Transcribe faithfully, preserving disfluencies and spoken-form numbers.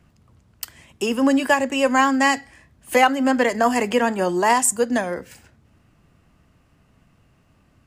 Even when you got to be around that family member that know how to get on your last good nerve.